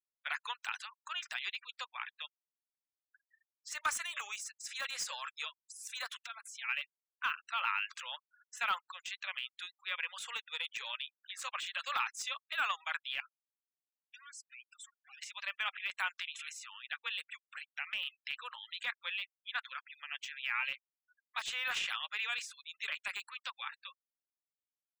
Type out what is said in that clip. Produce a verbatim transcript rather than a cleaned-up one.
raccontato con il taglio di quinto quarto. Sebastian Lewis sfida di esordio, sfida tutta laziale. Ah, tra l'altro, sarà un concentramento in cui avremo solo le due regioni, il sopracitato Lazio e la Lombardia. In un aspetto sul quale si potrebbero aprire tante riflessioni, da quelle più prettamente economiche a quelle di natura più manageriale, ma ce le lasciamo per i vari studi in diretta che è quinto quarto.